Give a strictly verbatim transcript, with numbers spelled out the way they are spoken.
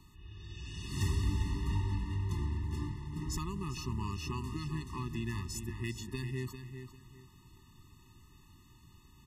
سلام بر شما. شامگاه آدینه است. هجده